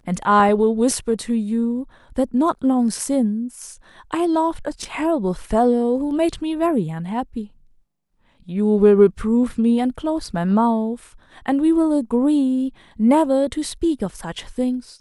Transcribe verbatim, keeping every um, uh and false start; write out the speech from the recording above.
And I will whisper to you that not long since I loved a terrible fellow who made me very unhappy. You will reprove me and close my mouth, and we will agree never to speak of such things.